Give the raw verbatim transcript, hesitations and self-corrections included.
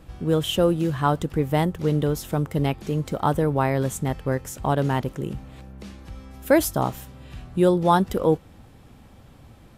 we'll show you how to prevent Windows from connecting to other wireless networks automatically. First off, you'll want to open